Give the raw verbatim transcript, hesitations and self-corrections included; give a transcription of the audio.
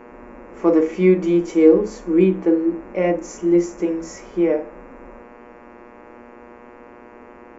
For the few details, read the ads listings here.